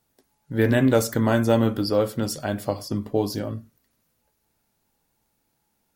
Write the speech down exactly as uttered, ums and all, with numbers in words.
Wir nennen das gemeinsame Besäufnis einfach Symposion.